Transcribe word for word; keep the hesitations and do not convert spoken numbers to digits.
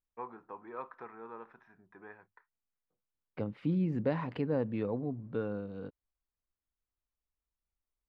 راجل، طب ايه اكتر رياضة لفتت انتباهك؟ كان في سباحة كده بيعوموا ب...